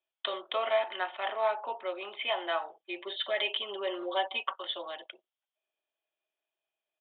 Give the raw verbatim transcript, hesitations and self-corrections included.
Tontorra Nafarroako probintzian dago, Gipuzkoarekin duen mugatik oso gertu.